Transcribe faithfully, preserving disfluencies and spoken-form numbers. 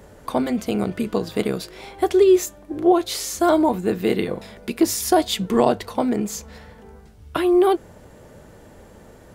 commenting on people's videos, at least watch some of the video, because such broad comments are not